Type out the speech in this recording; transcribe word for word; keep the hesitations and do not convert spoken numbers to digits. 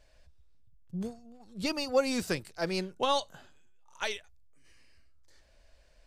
Jimmy, what do you think? I mean, well, I